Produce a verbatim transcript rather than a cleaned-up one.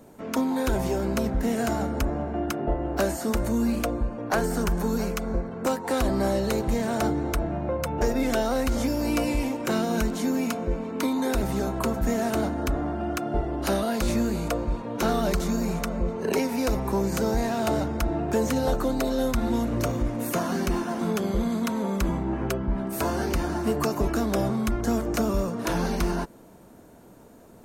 Unavyonipea asubuhi asubuhi mpaka nalegea, baby hawajui hawajui ninavyokupea, hawajui hawajui nilivyokuzoea. Penzi lako ni la moto fire, mm, fire. Ni kwako kama mtoto.